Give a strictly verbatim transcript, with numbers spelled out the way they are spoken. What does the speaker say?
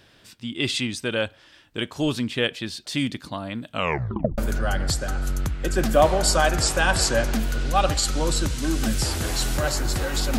The issues that are that are causing churches to decline. Oh. The dragon staff. It's a double-sided staff set with a lot of explosive movements and expresses very similar